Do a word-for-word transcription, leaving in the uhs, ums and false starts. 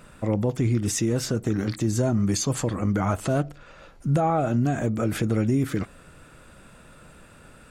ربطه لسياسة الالتزام بصفر انبعاثات، دعا النائب الفيدرالي في